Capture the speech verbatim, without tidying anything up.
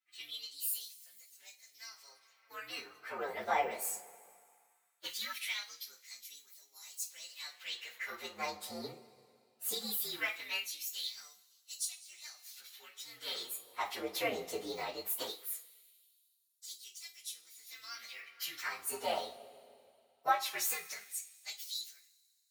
community safe from the threat of novel or new coronavirus. If you have traveled to a country with a widespread outbreak of COVID nineteen, C D C recommends you stay home and check your health for fourteen days after returning to the United States. Take your temperature with a thermometer two times a day. Watch for symptoms like fever,